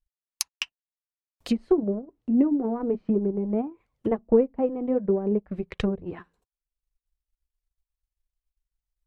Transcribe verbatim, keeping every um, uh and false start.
Kisumu nĩ ũmwe wa mĩciĩ mĩnene na kũĩkaine nĩ ũndũ wa Lake Victoria.